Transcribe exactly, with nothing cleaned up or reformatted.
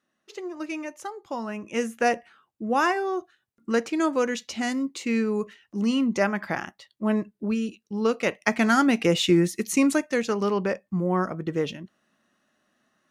Looking at some polling is that while Latino voters tend to lean Democrat, when we look at economic issues, it seems like there's a little bit more of a division.